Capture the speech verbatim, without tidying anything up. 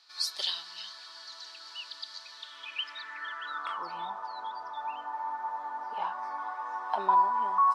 zdrowia. Czuję, jak emanują